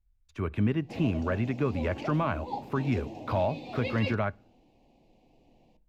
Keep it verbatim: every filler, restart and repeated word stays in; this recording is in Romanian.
To a committed team ready to go the extra mile for you. Call, click Grainger dot com.